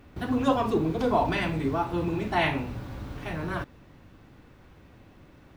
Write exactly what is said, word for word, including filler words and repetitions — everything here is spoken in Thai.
ถ้ามึงเลือกความสุขมึงก็ไปบอกแม่มึงดิว่าเออมึงไม่แต่งแค่นั้นน่ะ